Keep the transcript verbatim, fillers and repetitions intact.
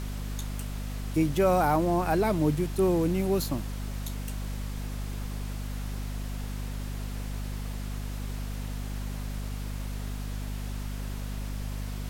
Ìjọ àwọn alámòójútó oníwòsàn.